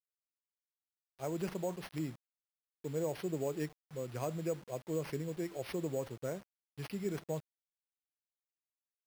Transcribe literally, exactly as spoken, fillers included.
I was just about to sleep, तो मेरे officer the watch, एक जहाज में जब आपको सेलिंग होती है एक ऑफिसर द वॉच होता है जिसकी की रिस्पॉन्स